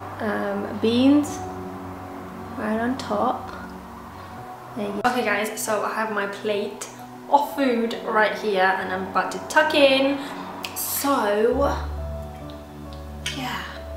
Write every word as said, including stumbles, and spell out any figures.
um, beans right on top. There you go. Okay guys, so I have my plate of food right here and I'm about to tuck in. So yeah.